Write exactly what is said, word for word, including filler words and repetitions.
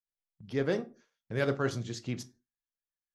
giving, and the other person just keeps